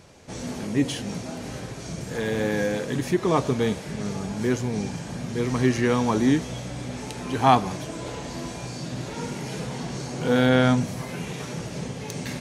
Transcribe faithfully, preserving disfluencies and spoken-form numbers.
nítido, é, ele fica lá também, na mesmo, mesma região ali de Harvard. É,